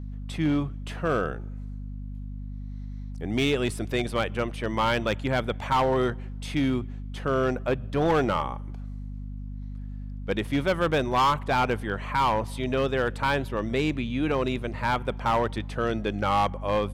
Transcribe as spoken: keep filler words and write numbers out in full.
to turn. Immediately, some things might jump to your mind, like you have the power to turn a doorknob. But if you've ever been locked out of your house, you know there are times where maybe you don't even have the power to turn the knob of